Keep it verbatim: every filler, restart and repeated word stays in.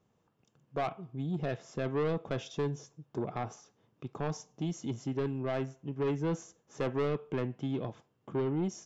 But we have several questions to ask, because this incident rise, raises several plenty of queries